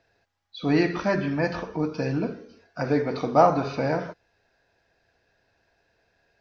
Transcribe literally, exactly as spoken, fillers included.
Soyez près du maître-autel avec votre barre de fer